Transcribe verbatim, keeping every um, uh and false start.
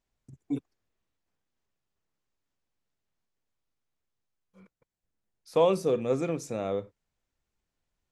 Son sorun hazır mısın abi?